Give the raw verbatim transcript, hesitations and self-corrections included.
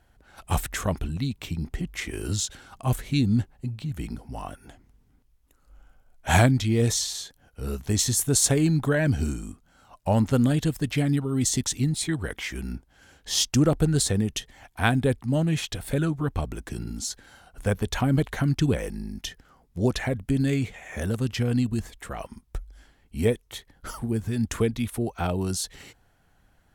of Trump leaking pictures of him giving one. And yes, uh, this is the same Graham who, on the night of the January sixth insurrection, stood up in the Senate and admonished fellow Republicans that the time had come to end what had been a hell of a journey with Trump. Yet, within twenty-four hours,